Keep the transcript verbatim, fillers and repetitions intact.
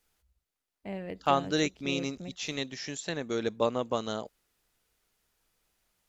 Evet ya, Tandır çok iyi ekmeğinin ekmek. içine düşünsene böyle bana bana